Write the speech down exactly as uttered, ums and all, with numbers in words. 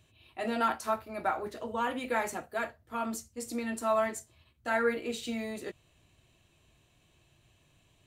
And they're not talking about, which a lot of you guys have gut problems, histamine intolerance, thyroid issues,